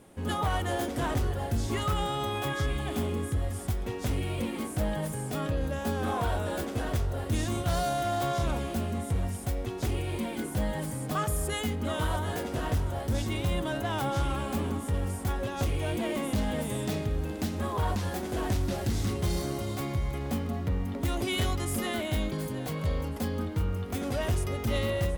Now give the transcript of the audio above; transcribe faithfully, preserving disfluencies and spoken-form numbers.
No other God but you. Jesus, Jesus, my love. No other God but you. Jesus, Jesus, my Savior. No other God but you. Redeemer, Lord. Jesus, I love your name. No other God but you. You heal the sick. You rest the dead.